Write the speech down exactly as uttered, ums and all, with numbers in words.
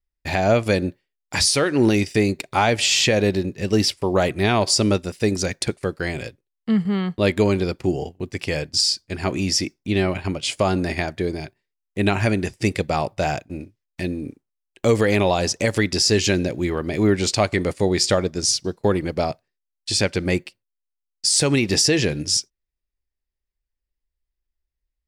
have. And I certainly think I've shedded, in, at least for right now, some of the things I took for granted. Mm-hmm. Like going to the pool with the kids and how easy, you know, how much fun they have doing that and not having to think about that and, and overanalyze every decision that we were making. We were just talking before we started this recording about just have to make so many decisions.